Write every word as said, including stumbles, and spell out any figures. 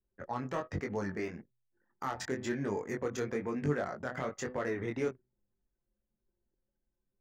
অন্তর থেকে বলবেন। আজকের জন্য এ পর্যন্তই বন্ধুরা, দেখা হচ্ছে পরের ভিডিও।